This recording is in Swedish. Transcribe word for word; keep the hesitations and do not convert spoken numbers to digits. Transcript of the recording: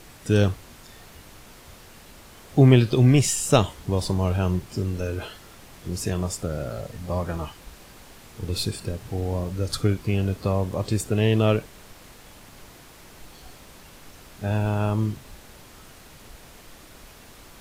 Det omöjligt att missa vad som har hänt under de senaste dagarna. Och då syftar jag på dödsskjutningen utav artisten Einar. Um,